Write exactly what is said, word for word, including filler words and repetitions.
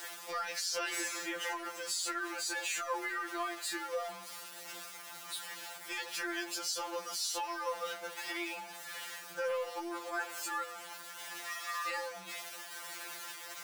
We're excited to be a part of this service, and sure we are going to um, enter into some of the sorrow and the pain that our Lord went through. And